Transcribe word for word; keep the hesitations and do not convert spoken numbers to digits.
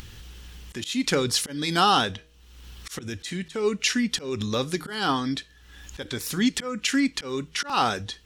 The she-toad's friendly nod, for the two-toed tree-toad loved the ground that the three-toed tree-toad trod.